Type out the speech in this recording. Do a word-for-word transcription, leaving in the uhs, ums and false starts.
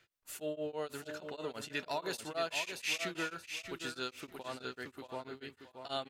For there was a couple other ones. He did August Rush, Sugar, which is a Fuqua, another great Fuqua movie. Um,